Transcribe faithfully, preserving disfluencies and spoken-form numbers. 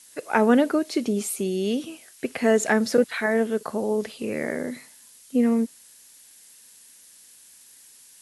I want to go to D C because I'm so tired of the cold here. You know,